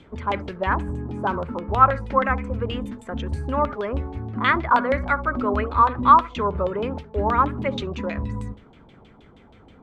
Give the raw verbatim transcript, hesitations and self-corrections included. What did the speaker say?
types of vests. Some are for water sport activities such as snorkeling, and others are for going on offshore boating or on fishing trips.